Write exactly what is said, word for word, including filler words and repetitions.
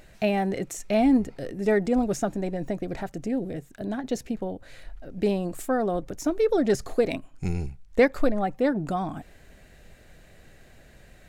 And it's and they're dealing with something they didn't think they would have to deal with. Not just people being furloughed, but some people are just quitting. Mm. They're quitting, like they're gone.